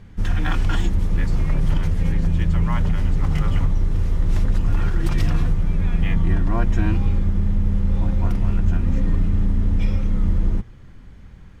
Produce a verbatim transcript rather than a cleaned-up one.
Turn out nine. This is a right turn. It's a right turn, isn't it, the first one? Yeah. Yeah, right turn.